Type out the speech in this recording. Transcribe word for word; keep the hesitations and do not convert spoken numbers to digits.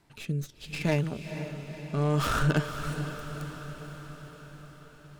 Actions channel. Uh,